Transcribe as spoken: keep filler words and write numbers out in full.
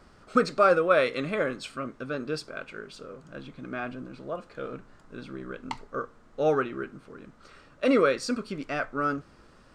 which, by the way, inherits from Event Dispatcher. So, as you can imagine, there's a lot of code that is rewritten, or already written for you. Anyway, SimpleKV app run.